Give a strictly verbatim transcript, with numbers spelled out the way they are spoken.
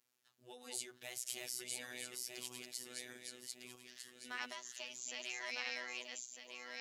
What was your best case scenario? My best case scenario in this scenario.